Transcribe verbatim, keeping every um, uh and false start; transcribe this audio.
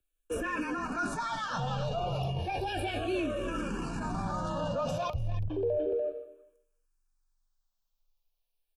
Roxana, no, Roxana! ¿Qué tú haces aquí? Roxana.